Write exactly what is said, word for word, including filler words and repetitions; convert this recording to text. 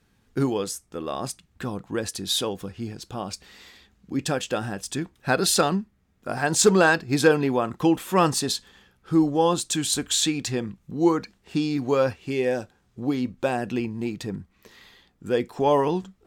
who was the last, God rest his soul, for he has passed, we touched our hats to, had a son, a handsome lad, his only one, called Francis, who was to succeed him. Would he were here, we badly need him. They quarrelled,